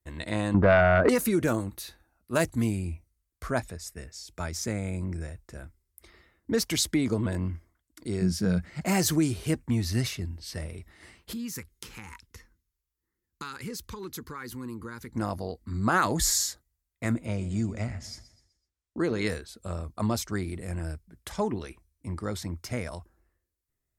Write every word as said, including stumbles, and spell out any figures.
And, and uh, if you don't, let me preface this by saying that uh, Mister Spiegelman is, uh, as we hip musicians say, he's a cat. Uh, his Pulitzer Prize-winning graphic novel, Maus, M A U S, really is uh, a must-read and a totally engrossing tale.